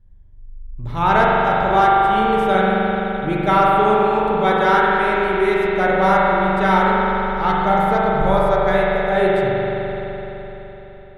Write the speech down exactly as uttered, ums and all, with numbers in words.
भारत अथवा चीन सन विकासोन्मुख बाजार में निवेश करबाक विचार आकर्षक भऽ सकैत अछि।